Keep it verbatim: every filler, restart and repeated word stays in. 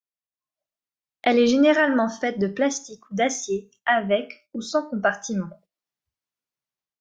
Elle est généralement faite de plastique ou d'acier, avec ou sans compartiment.